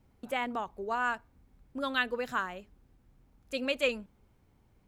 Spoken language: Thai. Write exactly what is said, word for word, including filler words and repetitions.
อีแจนบอกกูว่ามึงเอางานกูไปขายจริงไม่จริง